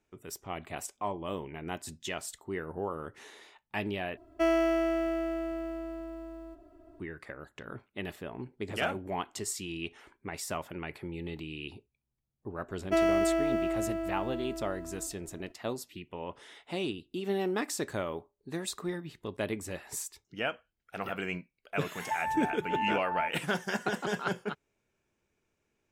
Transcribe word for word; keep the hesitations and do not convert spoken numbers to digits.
of this podcast alone, and that's just queer horror. And yet queer character in a film, because yeah. I want to see myself and my community represented on screen, because it validates our existence and it tells people, hey, even in Mexico, there's queer people that exist. Yep. I don't yep. have anything eloquent to add to that, but you are right.